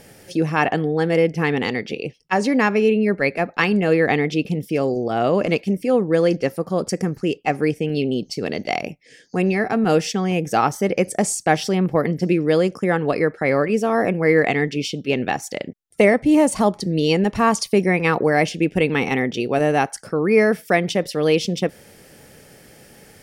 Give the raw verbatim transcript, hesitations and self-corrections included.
if you had unlimited time and energy. As you're navigating your breakup, I know your energy can feel low and it can feel really difficult to complete everything you need to in a day. When you're emotionally exhausted, it's especially important to be really clear on what your priorities are and where your energy should be invested. Therapy has helped me in the past figuring out where I should be putting my energy, whether that's career, friendships, relationships.